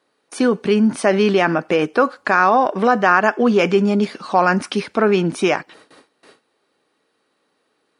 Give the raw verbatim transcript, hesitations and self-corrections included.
Cilj princa Vilijama petog kao vladara Ujedinjenih holandskih provincija.